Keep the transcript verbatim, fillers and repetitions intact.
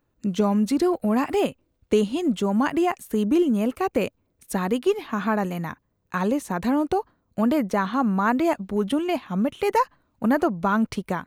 ᱡᱚᱢᱡᱤᱨᱟᱹᱣ ᱚᱲᱟᱜ ᱨᱮ ᱛᱮᱦᱮᱧ ᱡᱚᱢᱟᱜ ᱨᱮᱭᱟᱜ ᱥᱤᱵᱤᱞ ᱧᱮᱞ ᱠᱟᱛᱮ ᱥᱟᱹᱨᱤᱜᱮᱧ ᱦᱟᱦᱟᱲᱟ ᱞᱮᱱᱟ ᱾ ᱟᱞᱮ ᱥᱟᱫᱷᱟᱨᱚᱱᱚᱛᱚ ᱚᱸᱰᱮ ᱡᱟᱦᱟᱸ ᱢᱟᱹᱱ ᱨᱮᱭᱟᱜ ᱵᱩᱡᱩᱱ ᱞᱮ ᱦᱟᱢᱮᱴ ᱞᱮᱫᱟ ᱚᱱᱟ ᱫᱚ ᱵᱟᱝ ᱴᱷᱤᱠᱟ ᱾